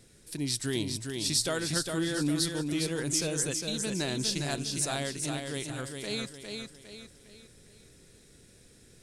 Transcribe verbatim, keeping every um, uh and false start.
Tiffany's dream. She started her career in musical theater and says that even then she had a desire to integrate her faith